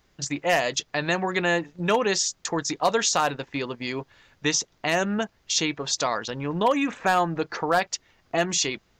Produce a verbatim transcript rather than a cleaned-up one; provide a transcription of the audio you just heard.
is the edge, and then we're going to notice towards the other side of the field of view this M shape of stars. And you'll know you found the correct M shape